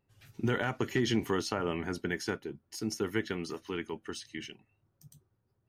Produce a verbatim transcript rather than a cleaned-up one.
Their application for asylum has been accepted, since they're victims of political persecution.